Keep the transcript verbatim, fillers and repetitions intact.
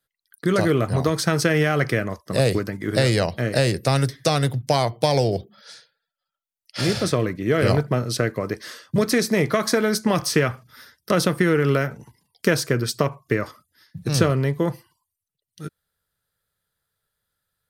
Kyllä, Ta, kyllä, joo. mutta onko hän sen jälkeen ottanut ei, kuitenkin yhden? Ei ole, ei. ei. Tämä on nyt tämä on niin kuin pa- paluu. Niinpä se olikin, joo, joo. joo nyt mä sekoitin. Mutta siis niin, kaksi edellistä matsia, Tyson Furylle keskeytystappio. Että mm. se on niin kuin